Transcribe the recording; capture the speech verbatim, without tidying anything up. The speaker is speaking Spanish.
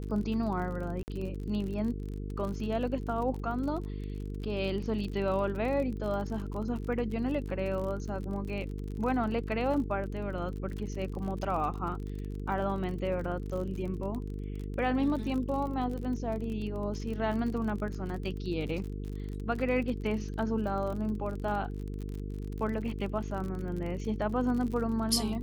continuar, ¿verdad? Y que ni bien consiga lo que estaba buscando, que él solito iba a volver y todas esas cosas, pero yo no le creo, o sea, como que, bueno, le creo en parte, ¿verdad? Porque sé cómo trabaja arduamente, ¿verdad? Todo el tiempo, pero al mismo uh-huh. tiempo me hace pensar y digo, si realmente una persona te quiere, va a querer que estés a su lado, no importa por lo que esté pasando, ¿entendés? Si está pasando por un mal sí. momento,